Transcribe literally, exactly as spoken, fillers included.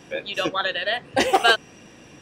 You don't want it in it. But